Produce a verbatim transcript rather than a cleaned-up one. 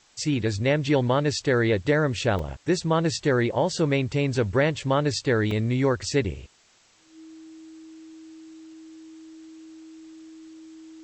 seat is Namgyal Monastery at Dharamshala. This monastery also maintains a branch monastery in New York City.